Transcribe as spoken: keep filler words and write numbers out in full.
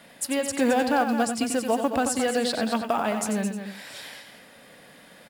Was wir jetzt gehört haben, was diese Woche passiert ist, einfach bei Einzelnen.